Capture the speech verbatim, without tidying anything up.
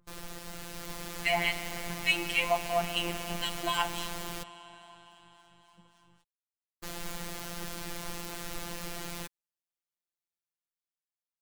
Then, there came upon him in a flash.